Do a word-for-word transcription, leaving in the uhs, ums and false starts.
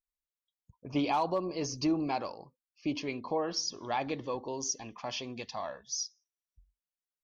The album is doom metal, featuring coarse, ragged vocals and crushing guitars.